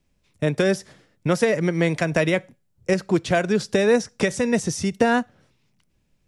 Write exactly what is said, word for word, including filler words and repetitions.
Entonces, no sé, me, me encantaría escuchar de ustedes qué se necesita